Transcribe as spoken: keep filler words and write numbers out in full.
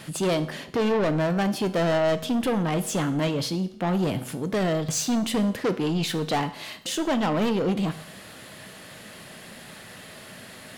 件对于我们湾区的听众来讲呢，也是一饱眼福的新春特别艺术展。舒馆长，我也有一点